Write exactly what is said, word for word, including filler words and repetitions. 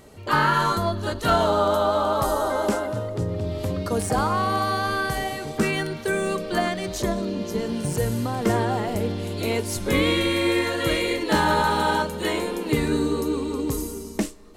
out the door. 'Cause I've been through plenty changes in my life. It's really nothing new.